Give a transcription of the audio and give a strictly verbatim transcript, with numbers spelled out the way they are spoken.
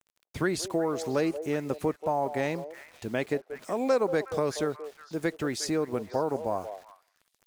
Three scores late in the football game to make it a little bit closer. The victory sealed when Bartlebaugh